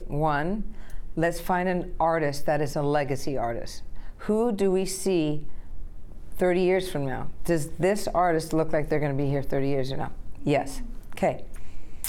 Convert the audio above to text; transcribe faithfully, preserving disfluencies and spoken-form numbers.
One, let's find an artist that is a legacy artist. Who do we see thirty years from now? Does this artist look like they're going to be here thirty years or not? Yes. Okay.